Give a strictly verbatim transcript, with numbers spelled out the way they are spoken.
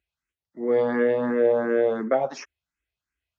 وبعد